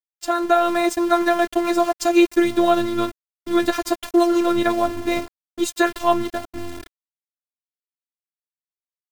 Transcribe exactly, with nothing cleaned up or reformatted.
자한 다음에 생강장을 통해서 하차 게이트를 이동하는 인원, 이걸 이제 하차 통행 인원이라고 하는데 이 숫자를 더합니다.